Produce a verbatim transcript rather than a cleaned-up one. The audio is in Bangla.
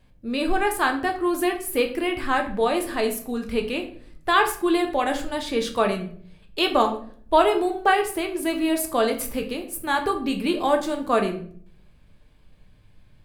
Mehra সান্তাক্রুজের sacred heart boys high school থেকে তাঁর স্কুলের পড়াশোনা শেষ করেন এবং পরে মুম্বাইয়ের সেন্ট জেভিয়ার্স কলেজ থেকে স্নাতক ডিগ্রি অর্জন করেন।